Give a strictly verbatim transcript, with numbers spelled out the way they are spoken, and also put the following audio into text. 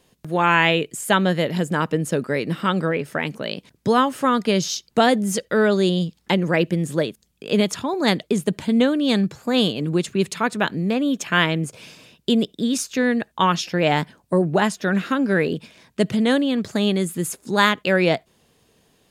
why some of it has not been so great in Hungary, frankly. Blaufränkisch buds early and ripens late. In its homeland is the Pannonian Plain, which we've talked about many times. In eastern Austria or western Hungary, the Pannonian Plain is this flat area.